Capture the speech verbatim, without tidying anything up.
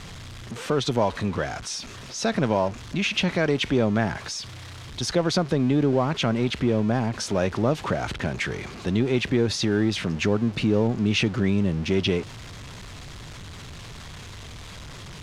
First of all, congrats. Second of all, you should check out H B O Max. Discover something new to watch on H B O Max like Lovecraft Country, the new H B O series from Jordan Peele, Misha Green, and J J